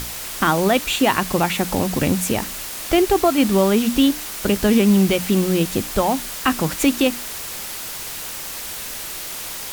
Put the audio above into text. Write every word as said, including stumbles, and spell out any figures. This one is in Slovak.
a lepšia ako vaša konkurencia. Tento bod je dôležitý, pretože ním definujete to, ako chcete